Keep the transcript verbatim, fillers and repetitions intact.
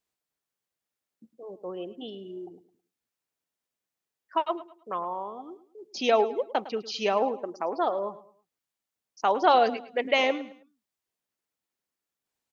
Rồi tối đến thì không, nó chiều nhất tầm chiều chiều, tầm sáu giờ. sáu giờ thì đến đêm.